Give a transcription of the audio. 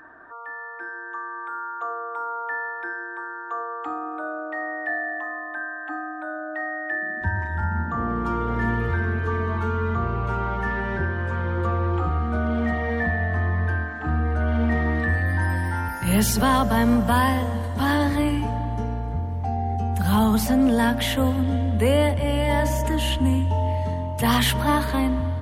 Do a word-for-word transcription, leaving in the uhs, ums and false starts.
Es war beim Ball Paris, draußen lag schon der erste Schnee, da sprach ein